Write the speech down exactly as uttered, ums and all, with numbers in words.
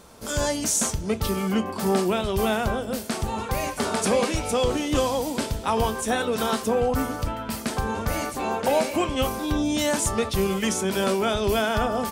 Eyes make you look well, well. Tori, Tori, yo, I won't tell you not Tori. Open your ears, make you listen well, well.